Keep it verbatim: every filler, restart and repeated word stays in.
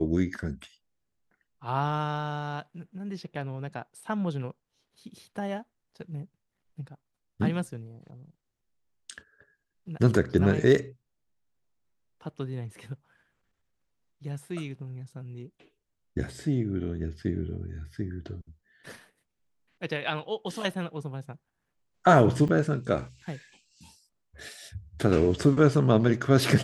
語義関係。あー、な、なんでしたっけ、あの、なんか、三文字の、ひ、ひたやちょ、ね、なんか、ありんますよね。あの、な、なんだっけな、名前、え、パッと出ないんですけど、安いうどん屋さんで、安いうどん、安いうどん、安いうどん。あ、じゃあ、あの、お、お蕎麦屋さんの、お蕎麦屋さん。あ、お蕎麦屋さんか。はい。ただ、お蕎麦屋さんもあんまり詳しくない